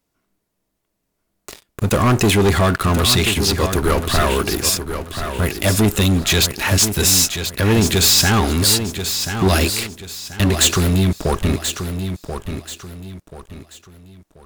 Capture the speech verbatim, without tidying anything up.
But there aren't these really hard conversations about the real priorities, right? Everything just has this, everything just sounds like an extremely important, extremely important, extremely important, extremely important.